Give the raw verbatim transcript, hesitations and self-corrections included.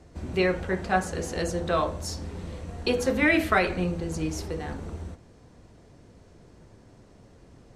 their pertussis as adults. It's a very frightening disease for them.